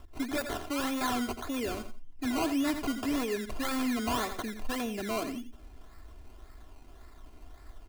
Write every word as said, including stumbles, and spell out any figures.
to get four lines clear, and what he has to do in playing them out and playing them on.